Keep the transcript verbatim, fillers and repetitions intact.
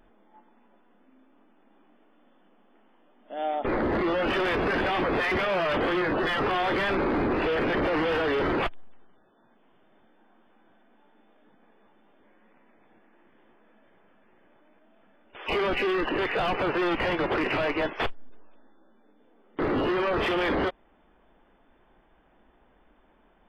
Uh, Kilo Juliet six Alpha Tango, uh, please command call again. Juliet six over you. Kilo Juliet six Alpha Zulu Tango, please try again. Kilo Juliet six.